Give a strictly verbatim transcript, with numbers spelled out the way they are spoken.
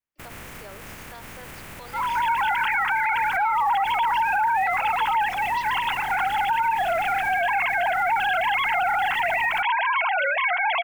officials such as police.